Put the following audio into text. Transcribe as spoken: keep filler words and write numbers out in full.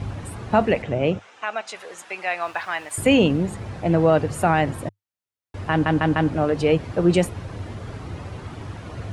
publicly, how much of it has been going on behind the scenes in the world of science and, and, and, and technology that we just